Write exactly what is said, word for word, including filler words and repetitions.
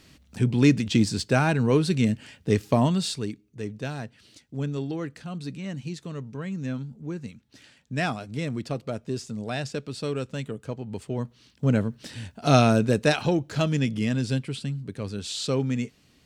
who believe that Jesus died and rose again. They've fallen asleep. They've died. When the Lord comes again, he's going to bring them with him. Now, again, we talked about this in the last episode, I think, or a couple before, whenever, uh, that that whole coming again is interesting because there's so many